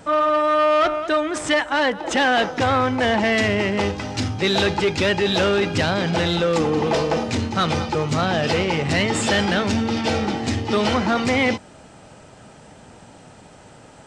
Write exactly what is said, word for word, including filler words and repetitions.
ओ तुमसे अच्छा कौन है, दिलो जिगर लो जान लो, हम तुम्हारे हैं सनम, तुम हमें